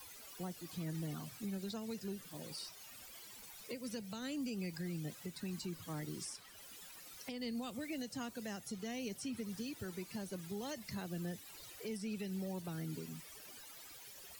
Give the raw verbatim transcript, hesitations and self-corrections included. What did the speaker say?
like you can now. You know, there's always loopholes. It was a binding agreement between two parties. And in what we're going to talk about today, it's even deeper because a blood covenant is even more binding.